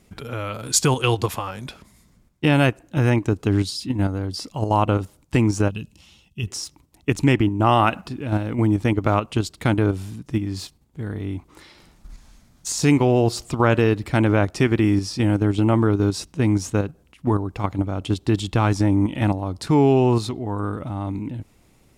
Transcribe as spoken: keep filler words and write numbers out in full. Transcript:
uh, still ill-defined. Yeah, and I I think that there's you know there's a lot of things that it, it's it's maybe not uh, when you think about just kind of these very single-threaded kind of activities. You know, there's a number of those things that where we're talking about just digitizing analog tools or um, you know,